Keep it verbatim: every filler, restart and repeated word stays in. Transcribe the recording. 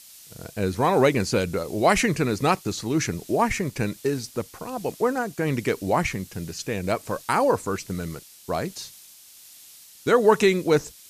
Uh, as Ronald Reagan said, uh, Washington is not the solution. Washington is the problem. We're not going to get Washington to stand up for our First Amendment rights. They're working with